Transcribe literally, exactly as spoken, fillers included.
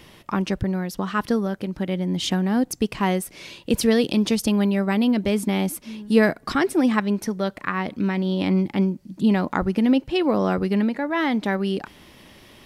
entrepreneurs. We'll have to look and put it in the show notes because it's really interesting when you're running a business, mm-hmm. you're constantly having to look at money and, and, you know, are we going to make payroll? Are we going to make our rent? Are we,